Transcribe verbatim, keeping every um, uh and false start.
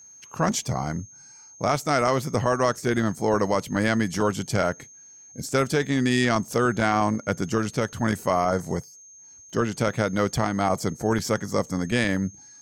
crunch time. Last night, I was at the Hard Rock Stadium in Florida watching Miami, Georgia Tech. Instead of taking a knee on third down at the Georgia Tech twenty-five, with Georgia Tech had no timeouts and forty seconds left in the game,